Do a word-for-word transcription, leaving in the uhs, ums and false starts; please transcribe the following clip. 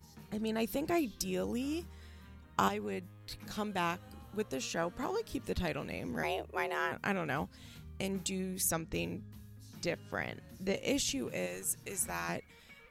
I mean, I think ideally I would come back with the show, probably keep the title name, right? Why not? I don't know. And do something different. The issue is, is that